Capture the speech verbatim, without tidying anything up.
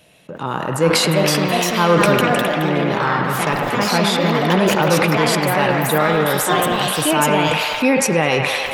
Uh, addiction, how it can even um, affect depression and many other conditions that a majority of our society here today